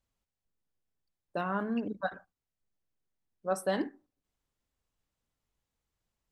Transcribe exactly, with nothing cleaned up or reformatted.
Dann, was denn?